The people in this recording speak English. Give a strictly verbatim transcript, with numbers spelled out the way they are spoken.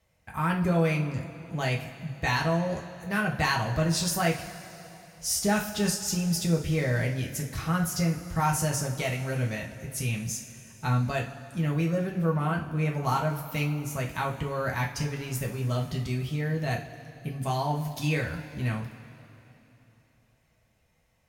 ongoing like battle, not a battle, but it's just like stuff just seems to appear, and it's a constant process of getting rid of it, it seems. Um, but you know, we live in Vermont. We have a lot of things like outdoor activities that we love to do here that involve gear, you know.